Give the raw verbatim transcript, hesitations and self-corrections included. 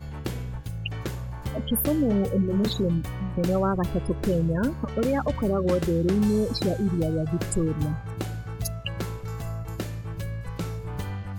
Kisumu nĩ mũciĩ mũnene wa gatatũ Kenya, ũrĩa ũkoragwo ndũrĩrĩ-inĩ cia iria rĩa Victoria.